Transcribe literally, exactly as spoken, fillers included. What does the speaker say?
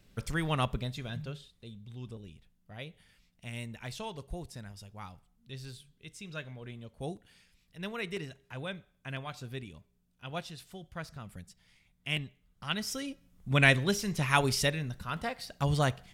We're three one up against Juventus. They blew the lead, right? And I saw the quotes and I was like, wow, this is, it seems like a Mourinho quote. And then what I did is I went and I watched the video. I watched his full press conference. And honestly, when I listened to how he said it in the context, I was like,